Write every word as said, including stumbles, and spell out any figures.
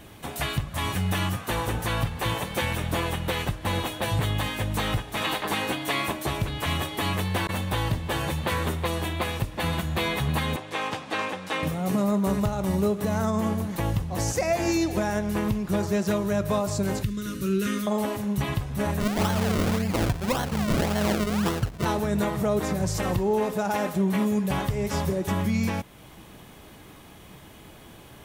Mama, mama, don't look down. I'll say when, cause there's a red bus and it's coming up along. Now when the protests are over, do you not expect to be